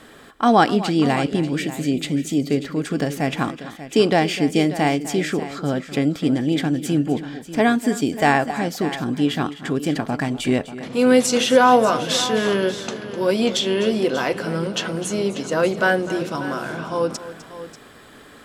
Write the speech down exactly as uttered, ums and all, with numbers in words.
澳网一直以来并不是自己成绩最突出的赛场，近一段时间在技术和整体能力上的进步，才让自己在快速场地上逐渐找到感觉。因为其实澳网是我一直以来可能成绩比较一般的地方嘛，然后